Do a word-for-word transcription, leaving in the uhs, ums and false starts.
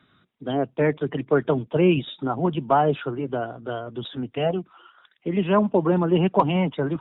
né, perto daquele portão três, na rua de baixo ali da, da, do cemitério, ele já é um problema ali recorrente. Ali